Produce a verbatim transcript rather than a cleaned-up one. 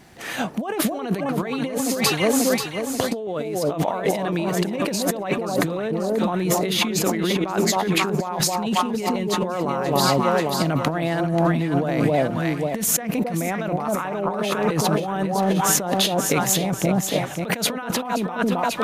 What if one of the greatest, greatest ploys of our enemy is to make us feel like we're good on these issues that we read about in Scripture while sneaking it into our lives in a brand new way? This second commandment about idol worship is one such example. Because we're not talking about